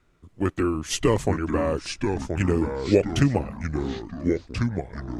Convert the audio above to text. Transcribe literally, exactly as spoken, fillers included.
with their stuff on your back, stuff on you know, walk two miles, you know, walk two miles.